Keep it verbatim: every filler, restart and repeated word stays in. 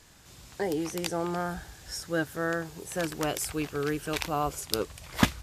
I use these on my Swiffer. It says wet sweeper refill cloths, but